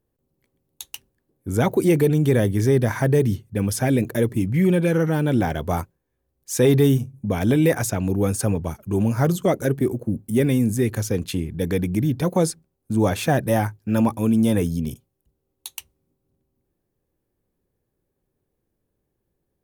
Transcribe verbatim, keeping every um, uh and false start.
Za ku iya ganin giragizai da hadari da misalin ƙarfe biyu na daren ranar Laraba. Sai dai ba lallai a samu ruwan sama ba domin har zuwa ƙarfe uku yanayin zai kasance daga digiri takwas zuwa sha ɗaya na ma'aunin yanayi ne.